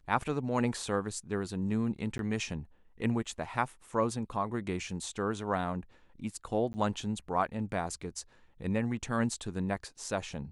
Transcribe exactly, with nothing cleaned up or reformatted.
After the morning service, there is a noon intermission, in which the half-frozen congregation stirs around, eats cold luncheons brought in baskets, and then returns to the next session.